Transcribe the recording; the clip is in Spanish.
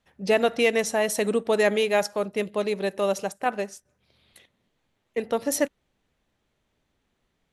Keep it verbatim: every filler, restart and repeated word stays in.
Ya no tienes a ese grupo de amigas con tiempo libre todas las tardes. Entonces, se-